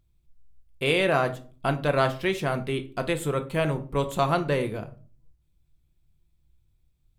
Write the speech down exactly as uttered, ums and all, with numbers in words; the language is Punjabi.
ਇਹ ਰਾਜ ਅੰਤਰਰਾਸ਼ਟਰੀ ਸ਼ਾਂਤੀ ਅਤੇ ਸੁਰੱਖਿਆ ਨੂੰ ਪ੍ਰੋਤਸਾਹਨ ਦਏਗਾ।